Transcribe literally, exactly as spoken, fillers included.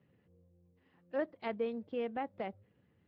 Öt edénykébe tett.